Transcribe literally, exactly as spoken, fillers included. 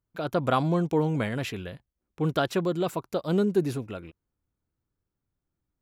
आतां ब्राह्मण पळोवंक मेळनाशिल्ले, पूण ताचे बदला फकत अनंत दिसूंक लागले.